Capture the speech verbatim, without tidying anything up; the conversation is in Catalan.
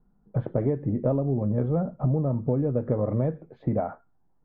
Espagueti a la bolonyesa amb una ampolla de cabernet sirà.